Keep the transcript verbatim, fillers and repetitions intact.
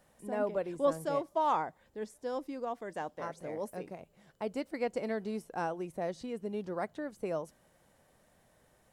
Nobody's Well, so it. far, there's still a few golfers out there, out so there. we'll see. Okay. I did forget to introduce uh, Lisa. She is the new director of sales